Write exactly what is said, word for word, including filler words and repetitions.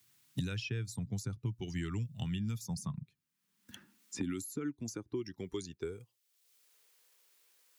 Il achève son concerto pour violon en mille neuf cent cinq. C'est le seul concerto du compositeur